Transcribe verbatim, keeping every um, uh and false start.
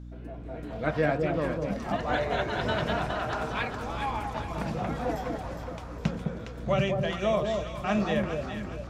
Gracias, chicos. cuarenta y dos, Ander.